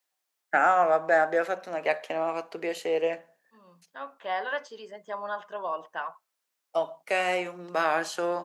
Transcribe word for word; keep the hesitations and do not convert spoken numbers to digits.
Ciao, vabbè, abbiamo fatto una chiacchiera, m'ha fatto piacere. Mh, okay, allora ci risentiamo un'altra volta. Okay, un bacio.